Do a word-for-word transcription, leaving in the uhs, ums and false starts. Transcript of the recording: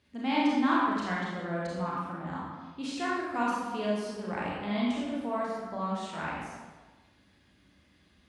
The man did not return to the road to Montfermeil. He struck across the fields to the right, and entered the forest with long strides.